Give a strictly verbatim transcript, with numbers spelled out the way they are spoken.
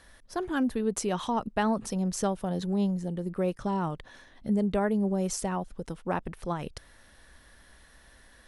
Sometimes we would see a hawk balancing himself on his wings under the gray cloud, and then darting away south with a rapid flight.